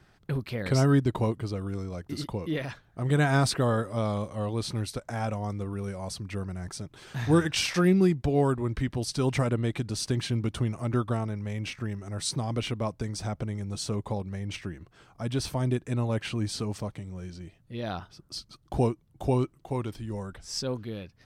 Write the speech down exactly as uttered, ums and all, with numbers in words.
Who cares? Can I read the quote? Because I really like this quote. Yeah. I'm going to ask our uh, our listeners to add on the really awesome German accent. We're extremely bored when people still try to make a distinction between underground and mainstream and are snobbish about things happening in the so-called mainstream. I just find it intellectually so fucking lazy. Yeah. S- quote, quote, quote at the Jorg. So good.